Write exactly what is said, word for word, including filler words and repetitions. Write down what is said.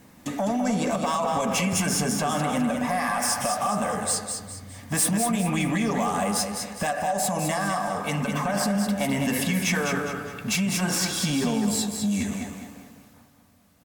only about what Jesus has done in the past to others. This morning we realize that also now, in the present and in the future, Jesus heals you.